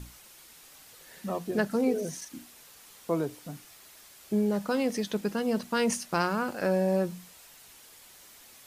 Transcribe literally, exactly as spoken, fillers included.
No, więc na koniec polecam. Na koniec jeszcze pytanie od Państwa.